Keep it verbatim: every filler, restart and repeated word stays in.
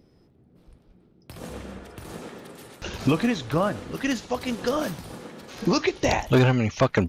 Look at his gun. Look at his fucking gun. Look at that. Look at how many fucking